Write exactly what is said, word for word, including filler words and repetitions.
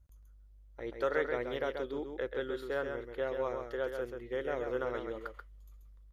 Aitorrek gaineratu du epe luzean merkeago ateratzen direla ordenagailuak.